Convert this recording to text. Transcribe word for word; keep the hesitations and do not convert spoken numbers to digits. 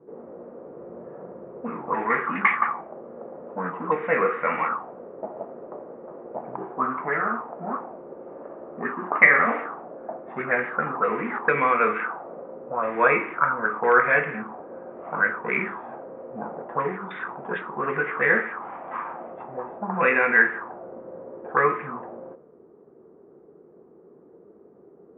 Or Ricky, wanted to go play with someone. This was Carol. This is Carol. She has some the least amount of uh, white on her forehead and on her face. And on the toes, just a little bit there. She has some white on her throat and